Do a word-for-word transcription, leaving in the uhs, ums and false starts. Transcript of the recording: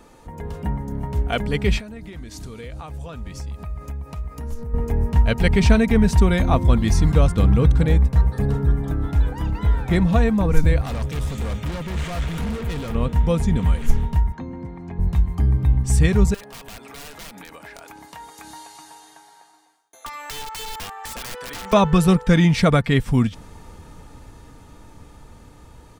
اپلیکیشن گیم استور افغان بیسیم. اپلیکیشن گیم استور افغان بیسیم را دانلود کنید. گیم های مورد علاقه خود را بیابید و بدون اعلانات بازی نمایید. سه روز و بزرگترین شبکه فور جی